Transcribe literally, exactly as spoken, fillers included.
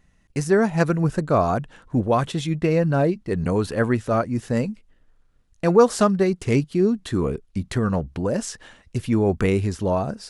Is there a heaven with a God who watches you day and night and knows every thought you think, and will someday take you to eternal bliss if you obey his laws?